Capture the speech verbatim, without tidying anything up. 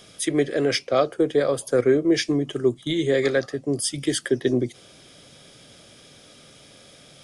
Sie mit einer Statue der aus der römischen Mythologie hergeleiteten Siegesgöttin begnügt.